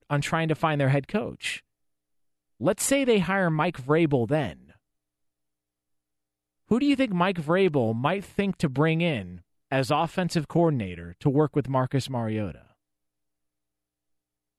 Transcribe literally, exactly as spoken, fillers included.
on trying to find their head coach. Let's say they hire Mike Vrabel then. Who do you think Mike Vrabel might think to bring in as offensive coordinator to work with Marcus Mariota?